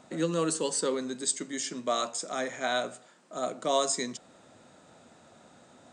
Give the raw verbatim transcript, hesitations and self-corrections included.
You'll notice also in the distribution box I have uh, Gaussian